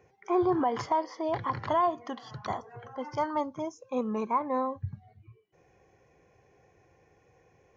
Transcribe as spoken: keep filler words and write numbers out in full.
El embalsarse atrae turistas, especialmente en verano.